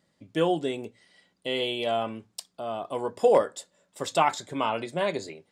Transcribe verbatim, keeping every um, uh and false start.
building a, um, uh, a report for Stocks and Commodities magazine.